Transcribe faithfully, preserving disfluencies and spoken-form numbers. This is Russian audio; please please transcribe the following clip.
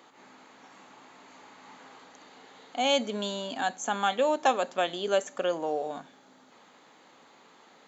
adme от самолетов отвалилось крыло